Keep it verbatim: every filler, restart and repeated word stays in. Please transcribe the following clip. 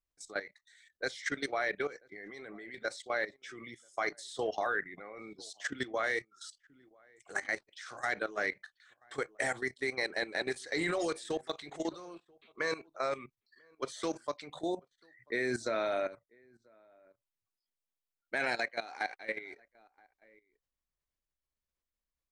It's like, that's truly why I do it. You know what I mean? And maybe that's why I truly fight so hard, you know, and it's truly why, like, I try to, like, put everything, and, and, and it's, and you know what's so fucking cool, though? Man, um, what's so fucking cool is, uh, man, I, like, uh, I, I,